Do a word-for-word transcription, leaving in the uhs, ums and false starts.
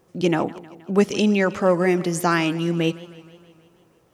you know, within your program design, you make